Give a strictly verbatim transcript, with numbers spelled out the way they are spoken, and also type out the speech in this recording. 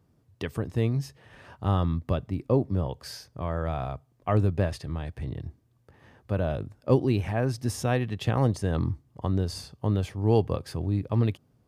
different things. Um, but the oat milks are uh, are the best in my opinion. But uh, Oatly has decided to challenge them on this on this rule book. So we I'm gonna